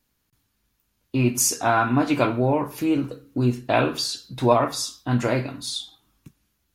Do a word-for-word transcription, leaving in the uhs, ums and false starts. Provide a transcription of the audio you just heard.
It's a magical world filled with elves, dwarves, and dragons.